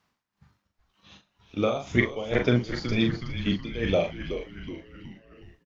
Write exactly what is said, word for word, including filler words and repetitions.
Love requires them to say people they love you.